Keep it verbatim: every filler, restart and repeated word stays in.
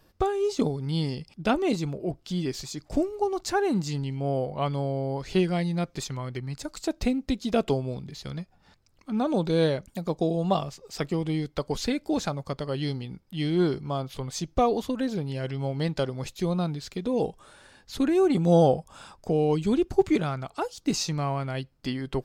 般以上にダメージも大きいですし、今後のチャレンジにもあの弊害になってしまうので、めちゃくちゃ天敵だと思うんですよね。なので、なんかこう、まあ、先ほど言った、こう、成功者の方が言う、言う、まあ、その失敗を恐れずにやるもメンタルも必要なんですけど、それよりも、こう、よりポピュラーな飽きてしまわないっていうと